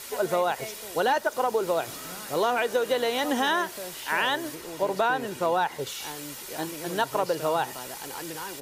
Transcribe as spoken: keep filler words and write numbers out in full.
الفواحش ولا تقربوا الفواحش. الله عز وجل ينهى عن قربان الفواحش، أن نقرب الفواحش.